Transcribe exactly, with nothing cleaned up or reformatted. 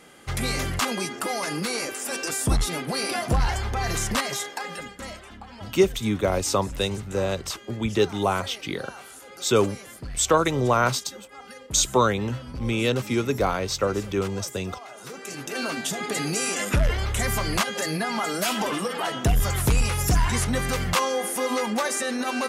Gift you guys something that we did last year. So starting last spring, me and a few of the guys started doing this thing.